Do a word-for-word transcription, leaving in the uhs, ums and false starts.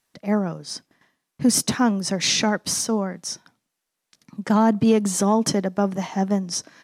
arrows, whose tongues are sharp swords. God be exalted above the heavens,